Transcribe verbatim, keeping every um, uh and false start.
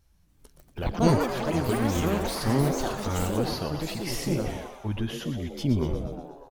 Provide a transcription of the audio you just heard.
La pointe des reliures sans un ressort fixé au-dessous du timon.